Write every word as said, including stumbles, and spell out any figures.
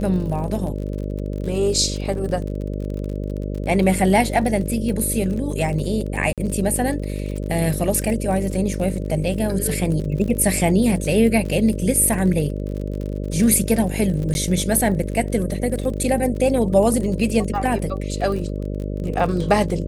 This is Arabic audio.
من بعضها. ماشي حلو ده. يعني ما يخليهاش ابدا تيجي. بصي يا لولو، يعني ايه، انت مثلا آه خلاص كلتي وعايزه تاني شويه في التلاجة وتسخنيه، تيجي تسخنيه هتلاقيه يرجع كانك لسه عاملاه جوسي كده وحلو، مش مش مثلا بتكتل وتحتاجي تحطي لبن تاني وتبوظي الانجريدينت بتاعتك. مش قوي، بيبقى مبهدل.